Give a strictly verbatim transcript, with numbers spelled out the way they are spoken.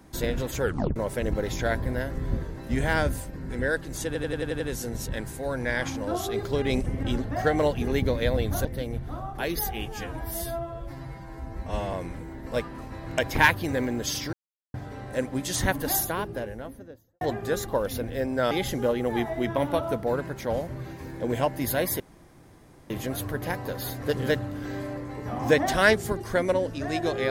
Los Angeles, I don't know if anybody's tracking that. You have American citizens and foreign nationals, including e- criminal illegal aliens, sending ICE agents, um, like attacking them in the street. And we just have to stop that. Enough of this discourse. And in the aviation bill, you know, we we bump up the Border Patrol, and we help these ICE agents protect us. The, the, the time for criminal illegal aliens